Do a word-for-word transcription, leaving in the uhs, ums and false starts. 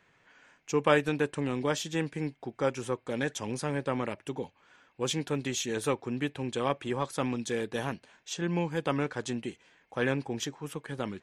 조 바이든 대통령과 시진핑 국가주석 간의 정상회담을 앞두고 워싱턴 디씨에서 군비 통제와 비확산 문제에 대한 실무 회담을 가진 뒤 관련 공식 후속 회담을